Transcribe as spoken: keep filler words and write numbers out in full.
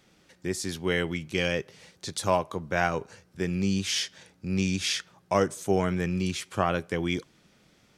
This is where we get to talk about the niche, niche art form, the niche product that we